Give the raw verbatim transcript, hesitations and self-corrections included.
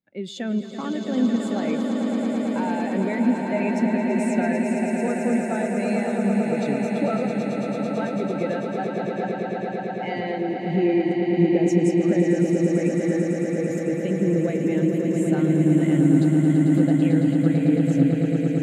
is shown chronicling his life uh, and where his day typically starts at four forty-five a m, which is twelve. Black people get up, and he, he does his prayer for the great man, thanking the white man for the sun and for the air he breathes.